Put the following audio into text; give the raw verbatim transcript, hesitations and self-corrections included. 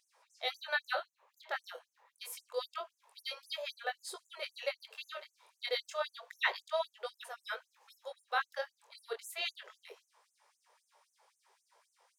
e tunatal titatal e sigoto eɗen jeehe ladde sukkuneji leɗɗe keƴuɗe eɗen coño kaaƴe towɗe dow asaman goɓu bakka ene waɗi seeɗa ɗum ɓe